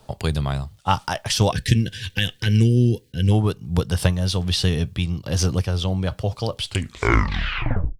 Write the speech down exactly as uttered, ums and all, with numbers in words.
Not played them either. I, I so I couldn't. I, I know I know what what the thing is. Obviously, it being is it like a zombie apocalypse type.